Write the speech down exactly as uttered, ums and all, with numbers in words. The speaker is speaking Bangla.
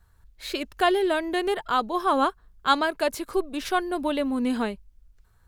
শীতকালে লণ্ডনের আবহাওয়া আমার কাছে খুব বিষণ্ণ বলে মনে হয়।